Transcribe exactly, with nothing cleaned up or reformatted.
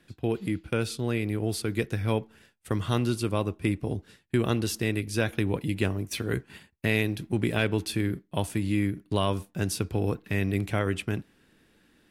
support you personally, and you also get the help from hundreds of other people who understand exactly what you're going through and will be able to offer you love and support and encouragement.